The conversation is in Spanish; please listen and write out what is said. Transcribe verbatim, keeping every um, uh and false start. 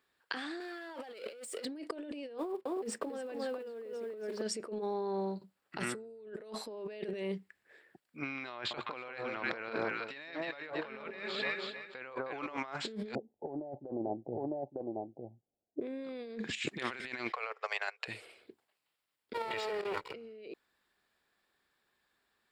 Ah, vale, es, es muy colorido. Es como de varios colores, colores, así como azul, rojo, verde. No, esos colores no, pero, pero tiene varios colores, pero uno más. Uh-huh. Uno es dominante. Uno es dominante. Mm. Siempre tiene un color dominante. Eh, eh,